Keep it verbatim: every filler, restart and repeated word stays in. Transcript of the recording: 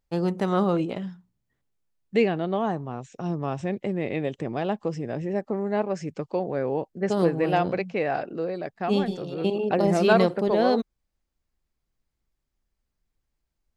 Pregunta más obvia. Diga, no, no, además, además en, en, e- en el tema de la cocina, si sea con un arrocito con huevo, después Con del huevo. hambre que da lo de la cama, entonces, Sí, así o sea un si no, arrocito con puro huevo,